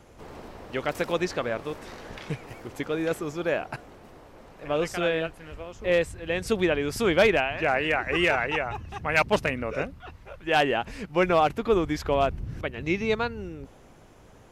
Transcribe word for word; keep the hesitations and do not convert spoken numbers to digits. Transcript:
Jokatzeko diska behar dut. Utziko didazu zurea. Baduzue... Ez, lehen zuk bidali duzu, ibaira, eh? Ja, ia, ia, ia. Baina posta egin dut, eh? Ja, ja. Bueno, hartuko du disko bat. Baina niri eman